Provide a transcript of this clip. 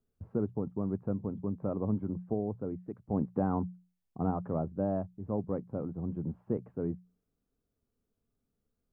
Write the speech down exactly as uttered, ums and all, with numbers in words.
service points one, return points one, total of one hundred and four, so he's six points down on Alcaraz there. His whole break total is one hundred and six, so he's